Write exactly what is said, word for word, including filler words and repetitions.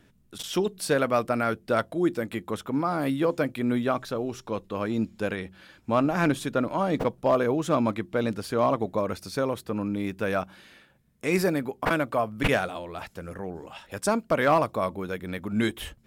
Sut selvältä näyttää kuitenkin, koska mä en jotenkin nyt jaksa uskoa tuohon Interiin. Mä oon nähnyt sitä nyt aika paljon, useammankin pelin tässä jo alkukaudesta selostanut niitä ja ei se niinku ainakaan vielä ole lähtenyt rullaan. Ja tsemppäri alkaa kuitenkin niinku nyt.